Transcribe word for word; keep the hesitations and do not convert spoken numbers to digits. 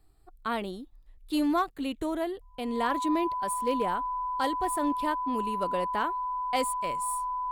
आणि किंवा clitoral enlargement असलेल्या अल्पसंख्याक मुली वगळता एस एस.